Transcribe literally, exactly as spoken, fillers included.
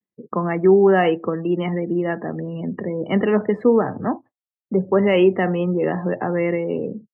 con ayuda y con líneas de vida también entre, entre los que suban, ¿no? Después de ahí también llegas a ver eh,